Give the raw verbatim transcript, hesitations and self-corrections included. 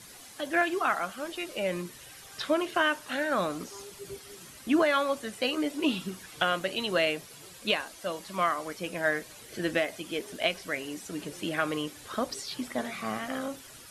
Like, girl, you are one hundred twenty-five pounds. You weigh almost the same as me. Um, but anyway, yeah, so tomorrow we're taking her to the vet to get some x-rays so we can see how many pups she's gonna have.